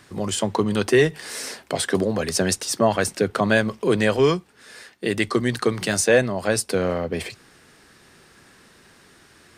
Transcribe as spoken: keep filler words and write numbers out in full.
Montluçon Communauté, parce que bon, bah, les investissements restent quand même onéreux, et des communes comme Quinssaines, on reste euh, bah, effectivement